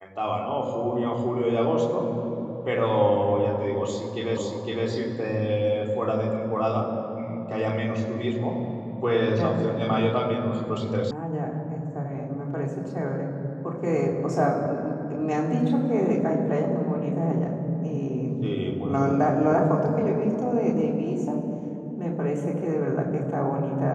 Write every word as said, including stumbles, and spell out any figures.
comentaba, ¿no? Junio, julio y agosto, pero ya te digo, si quieres, si quieres irte fuera de temporada, mm, que haya menos turismo, pues la opción de mayo también, por ejemplo, es interesante. Ah, ya, está bien, me parece chévere, porque, o sea, mm, me han dicho que hay playas muy bonitas allá y Sí, muy, no, muy la, no, las fotos que yo he visto de, de Ibiza, me parece que de verdad que está bonita